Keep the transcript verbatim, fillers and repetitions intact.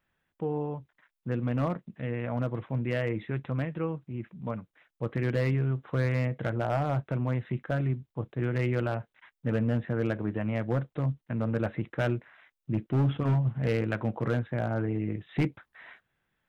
del menor eh, a una profundidad de dieciocho metros y bueno, posterior a ello fue trasladada hasta el muelle fiscal y posterior a ello las dependencias de la Capitanía de Puerto, en donde la fiscal dispuso eh, la concurrencia de S I P